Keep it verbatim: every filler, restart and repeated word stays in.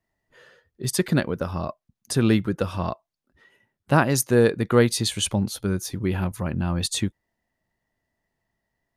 is to connect with the heart, to lead with the heart. That is the, the greatest responsibility we have right now, is to